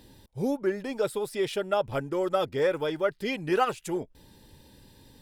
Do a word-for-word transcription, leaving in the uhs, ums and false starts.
હું બિલ્ડિંગ એસોસિએશનના ભંડોળના ગેરવહીવટથી નિરાશ છું.